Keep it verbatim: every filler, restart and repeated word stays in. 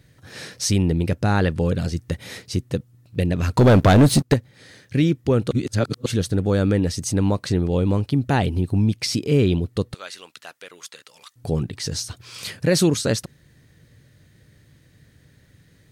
sinne, minkä päälle voidaan sitten, sitten mennä vähän kovempaa. Ja nyt sitten riippuen yksilöstä ne voidaan mennä sitten sinne maksimivoimaankin päin, niin kuin miksi ei, mutta totta kai silloin pitää perusteet olla kondiksessa. Resursseista